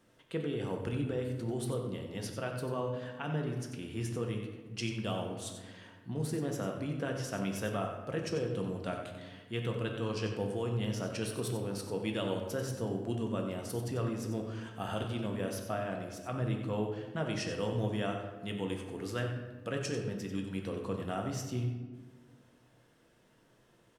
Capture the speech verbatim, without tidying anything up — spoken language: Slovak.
Keby jeho príbeh dôsledne nespracoval americký historik Jim Dawes. Musíme sa pýtať sami seba, prečo je tomu tak. Je to preto, že po vojne sa Československo vydalo cestou budovania socializmu a hrdinovia spájaní s Amerikou, navyše Rómovia, neboli v kurze? Prečo je medzi ľuďmi toľko nenávisti?